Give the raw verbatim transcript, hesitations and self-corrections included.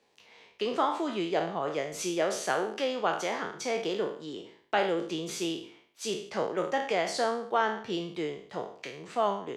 警方呼籲任何人士有手機或者行車記錄儀、閉路電視截圖錄得嘅相關片段同警方聯